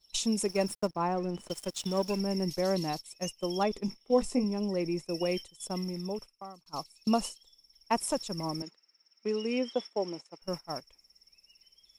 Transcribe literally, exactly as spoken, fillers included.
actions against the violence of such noblemen and baronets as delight in forcing young ladies away to some remote farmhouse must, at such a moment, relieve the fullness of her heart.